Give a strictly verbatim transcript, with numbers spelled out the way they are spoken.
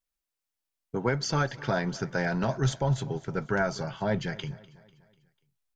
The website claims that they are not responsible for the browser hijacking.